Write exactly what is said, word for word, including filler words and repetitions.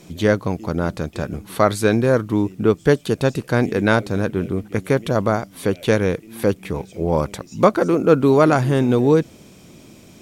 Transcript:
jegon ko natanta ɗum farse nder du do pecce tati kanɗe natana ɗum ɗum ɓe ketta ba feccere fecco woto baka ɗum ɗo du wala hen no wodi